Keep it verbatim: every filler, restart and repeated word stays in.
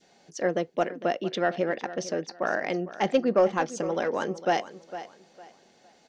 or like what what each of our favorite episodes were. And I think we both have similar ones, but